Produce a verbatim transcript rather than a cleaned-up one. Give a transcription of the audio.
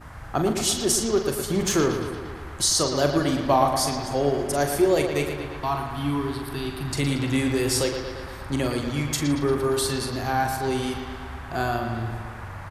I'm interested to see what the future of celebrity boxing holds. I feel like they could get a lot of viewers if they continue to do this, like, you know, a YouTuber versus an athlete. Um,